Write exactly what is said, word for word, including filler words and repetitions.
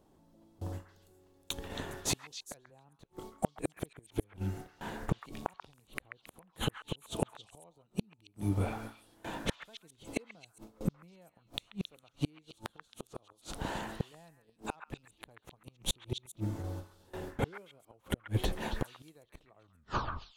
Sie muss erlernt und entwickelt werden. Durch die Abhängigkeit von Christus und Gehorsam ihm gegenüber. Strecke dich immer mehr und tiefer nach Jesus Christus aus. Lerne in Abhängigkeit von ihm zu leben. Höre auf damit, bei jeder kleinen